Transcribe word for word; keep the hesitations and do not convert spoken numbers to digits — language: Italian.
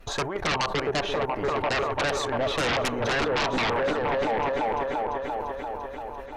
seguito la maturità scientifica presso il liceo di